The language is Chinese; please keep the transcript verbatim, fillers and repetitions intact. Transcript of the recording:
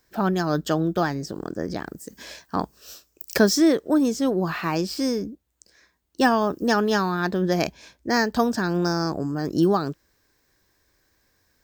泡尿的中断什么的这样子。哦，可是问题是我还是要尿尿啊，对不对？那通常呢，我们以往